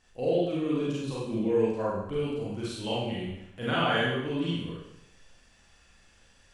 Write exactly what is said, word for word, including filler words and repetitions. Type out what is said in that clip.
All the religions of the world are built on this longing, and I am a believer.